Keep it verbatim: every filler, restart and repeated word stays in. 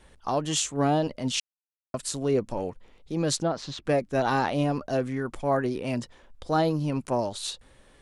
I'll just run and show off to Leopold. He must not suspect that I am of your party and playing him false.